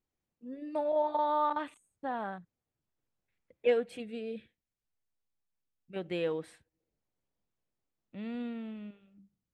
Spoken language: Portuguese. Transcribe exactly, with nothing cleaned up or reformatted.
Nossa! Eu tive. Meu Deus. Hum.